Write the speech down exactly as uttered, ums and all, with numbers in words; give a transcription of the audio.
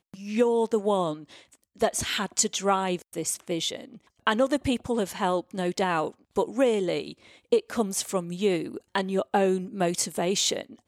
you're the one that's had to drive this vision. And other people have helped, no doubt, but really it comes from you and your own motivation.